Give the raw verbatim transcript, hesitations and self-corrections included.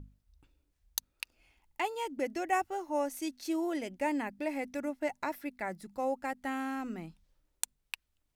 Enye gbedoɖaƒexɔ si tsiwo le Ghana kple ɣetoɖoƒe Afrika dukɔwo katã me.